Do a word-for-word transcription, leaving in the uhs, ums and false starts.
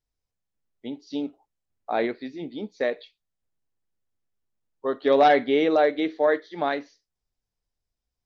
vinte e cinco. Aí eu fiz em vinte e sete. Porque eu larguei, larguei forte demais.